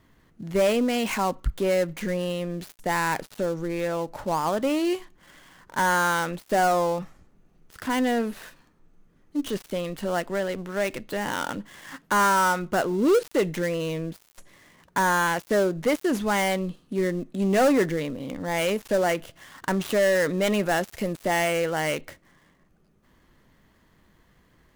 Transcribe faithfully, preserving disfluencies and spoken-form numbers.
they may help give dreams that surreal quality. Um, so it's kind of interesting to like really break it down. Um, but lucid dreams, uh, so this is when you're, you know you're dreaming, right? So like, I'm sure many of us can say like,